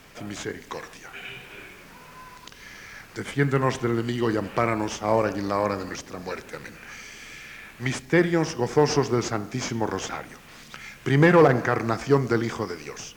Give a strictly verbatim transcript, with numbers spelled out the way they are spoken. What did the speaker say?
y misericordia. Defiéndenos del enemigo y ampáranos ahora y en la hora de nuestra muerte. Amén. Misterios gozosos del Santísimo Rosario. Primero, la encarnación del Hijo de Dios.